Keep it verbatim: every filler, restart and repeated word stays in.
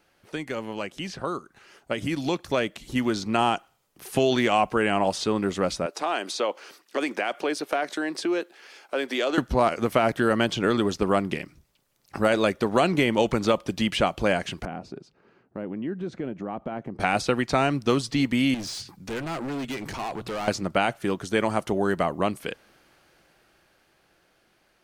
think of like he's hurt. Like he looked like he was not fully operating on all cylinders the rest of that time. So I think that plays a factor into it. I think the other pl- the factor I mentioned earlier was the run game, right? Like the run game opens up the deep shot play action passes, right? When you're just going to drop back and pass every time, those D Bs, they're not really getting caught with their eyes in the backfield because they don't have to worry about run fit.